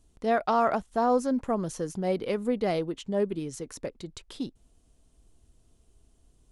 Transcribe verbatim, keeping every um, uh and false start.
There are a thousand promises made every day which nobody is expected to keep.